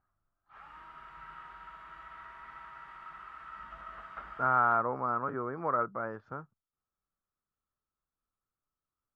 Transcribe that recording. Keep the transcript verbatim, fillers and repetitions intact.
Claro, mano, yo vi moral para esa.